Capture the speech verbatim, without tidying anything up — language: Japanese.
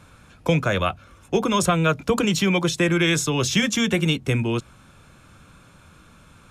今回は奥野さんが特に注目しているレースを集中的に展望